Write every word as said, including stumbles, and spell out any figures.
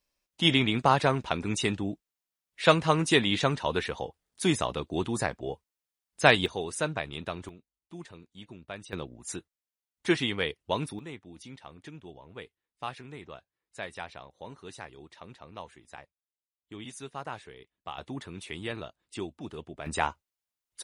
第零零八章盘庚迁都。商汤建立商朝的时候，最早的国都在亳，在以后三百年当中，都城一共搬迁了五次。这是因为王族内部经常争夺王位，发生内乱，再加上黄河下游常常闹水灾，有一次发大水把都城全淹了，就不得不搬家。